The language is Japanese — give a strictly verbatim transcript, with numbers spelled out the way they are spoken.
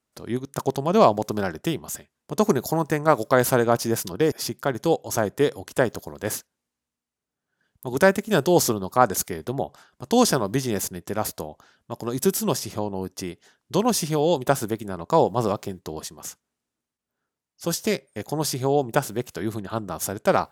といったことまでは求められていません。特にこの点が誤解されがちですので、しっかりと押さえておきたいところです。具体的にはどうするのかですけれども、当社のビジネスに照らすと、このいつつの指標のうち、どの指標を満たすべきなのかをまずは検討します。そして、この指標を満たすべきというふうに判断されたら、